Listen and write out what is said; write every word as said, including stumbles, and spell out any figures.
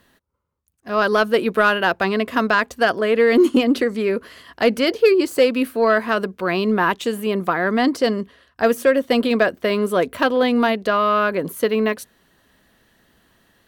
Oh, I love that you brought it up. I'm going to come back to that later in the interview. I did hear you say before how the brain matches the environment, and I was sort of thinking about things like cuddling my dog and sitting next